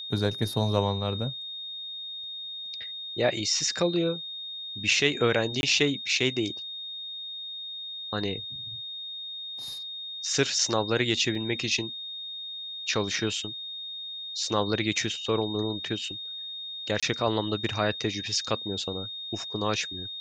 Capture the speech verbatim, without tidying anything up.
Özellikle son zamanlarda. Ya işsiz kalıyor. Bir şey öğrendiği şey bir şey değil. Hani sırf sınavları geçebilmek için çalışıyorsun. Sınavları geçiyorsun sonra onları unutuyorsun. Gerçek anlamda bir hayat tecrübesi katmıyor sana. Ufkunu açmıyor.